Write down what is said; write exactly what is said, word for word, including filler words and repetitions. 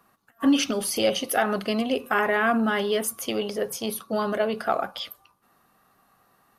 აღნიშნულ სიაში წარმოდგენილი არაა მაიას ცივილიზაციის უამრავი ქალაქი.